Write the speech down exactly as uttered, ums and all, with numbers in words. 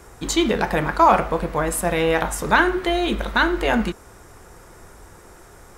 della crema corpo, che può essere rassodante, idratante, anti